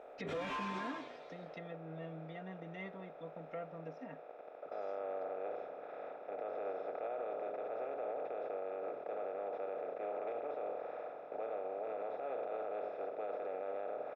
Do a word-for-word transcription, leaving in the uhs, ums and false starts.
Que no gasto ni nada, que, que me, me envían el dinero y puedo comprar donde sea. Ah, entonces, claro, lo que pasa ahorita mucho es el tema de no usar efectivo, porque incluso, bueno, uno no sabe, tal vez a veces se puede hacer engañar